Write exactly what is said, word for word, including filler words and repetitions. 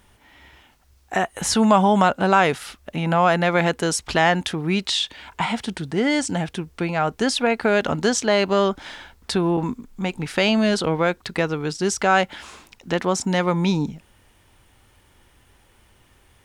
uh, through my whole life. You know, I never had this plan to reach, I have to do this and I have to bring out this record on this label to make me famous or work together with this guy. That was never me.